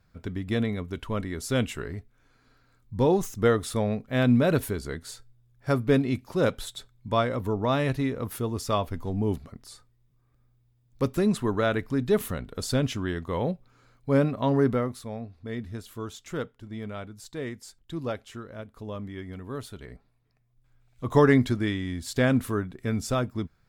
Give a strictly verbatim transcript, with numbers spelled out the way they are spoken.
at the beginning of the twentieth century, both Bergson and metaphysics have been eclipsed by a variety of philosophical movements. But things were radically different a century ago when Henri Bergson made his first trip to the United States to lecture at Columbia University. According to the Stanford Encyclopedia,